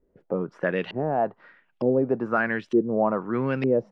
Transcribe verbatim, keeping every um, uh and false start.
boats that it had, only the designers didn't want to ruin the